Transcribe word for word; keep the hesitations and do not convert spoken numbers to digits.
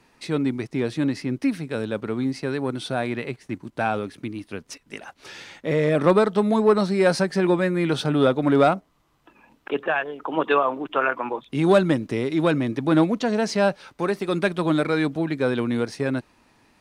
de Investigaciones Científicas de la provincia de Buenos Aires, exdiputado, exministro, etcétera. Eh, Roberto, muy buenos días. Axel Gomendi lo saluda. ¿Cómo le va? ¿Qué tal? ¿Cómo te va? Un gusto hablar con vos. Igualmente, igualmente. Bueno, muchas gracias por este contacto con la radio pública de la Universidad Nacional.